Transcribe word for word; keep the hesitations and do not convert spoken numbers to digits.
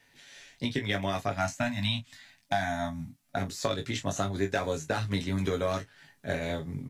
این که میگم موفق هستن یعنی سال پیش مثلا حدود دوازده میلیون دلار